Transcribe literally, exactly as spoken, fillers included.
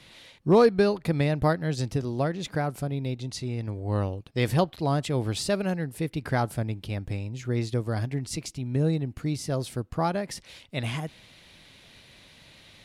Roy built Command Partners into the largest crowdfunding agency in the world. They have helped launch over seven hundred fifty crowdfunding campaigns, raised over one hundred sixty million dollars in pre-sales for products, and had...